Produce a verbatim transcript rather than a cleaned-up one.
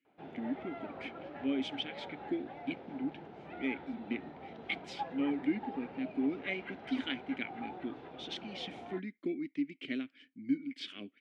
løbe rundt, hvor I som sagt skal gå et minut øh, imellem. At når løberyggen er gået, er I går direkte i gang med at gå. Og så skal I selvfølgelig gå i det, vi kalder middeltrav.